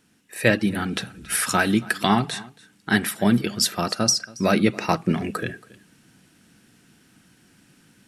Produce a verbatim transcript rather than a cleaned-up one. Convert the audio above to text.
Ferdinand Freiligrath, ein Freund ihres Vaters, war ihr Patenonkel.